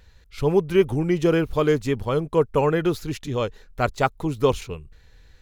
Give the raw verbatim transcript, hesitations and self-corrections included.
সমুদ্রে ঘূর্ণিঝড়ের ফলে যে ভয়ঙ্কর টর্নেডো সৃষ্টি হয় তার চাক্ষুষ দর্শন